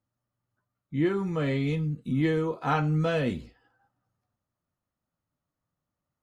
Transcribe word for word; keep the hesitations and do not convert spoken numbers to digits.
You mean you and me?